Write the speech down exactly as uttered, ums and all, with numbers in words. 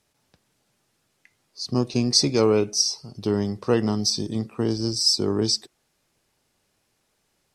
Smoking cigarettes during pregnancy increases the risk of preterm birth.